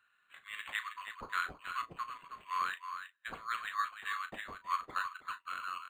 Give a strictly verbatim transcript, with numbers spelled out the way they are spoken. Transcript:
communicate with people guys, you know, it's really hard to do it too, it's not hard to find that out.